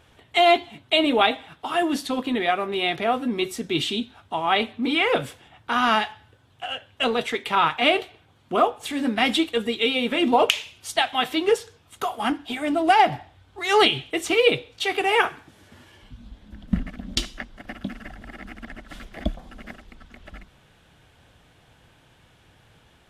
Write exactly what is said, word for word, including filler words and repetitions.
Eh, anyway, I was talking about on the amp hour the Mitsubishi i M E V uh, uh, electric car, and, well, through the magic of the E E V blog, snap my fingers, I've got one here in the lab. Really, it's here. Check it out.